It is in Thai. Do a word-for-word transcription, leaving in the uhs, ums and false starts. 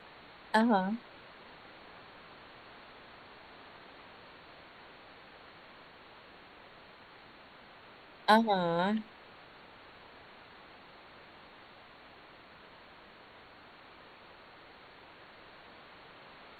อ่าฮะอ่าฮะ